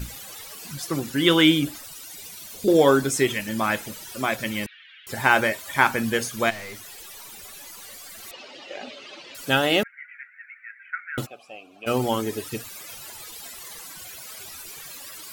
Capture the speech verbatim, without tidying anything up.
just a really poor decision, in my in my opinion, to have it happen this way. Yeah. Now I am kept saying no longer the fifty.